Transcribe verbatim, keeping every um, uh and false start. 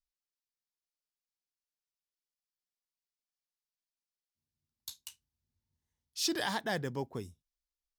Shida a haɗa da bakwai.